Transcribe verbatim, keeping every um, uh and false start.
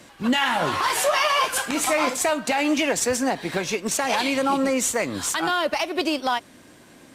No. I swear it! You see, it's so dangerous, isn't it? Because you can say anything on these things. I know, but everybody, like...